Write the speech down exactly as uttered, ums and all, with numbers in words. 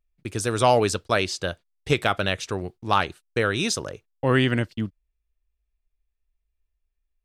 because there was always a place to pick up an extra life very easily. Or even if you